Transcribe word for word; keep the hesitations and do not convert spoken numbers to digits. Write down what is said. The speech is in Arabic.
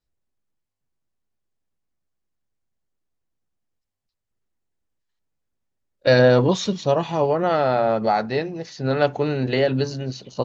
أه بص بصراحة، وأنا بعدين نفسي إن أنا أكون ليا البيزنس الخاص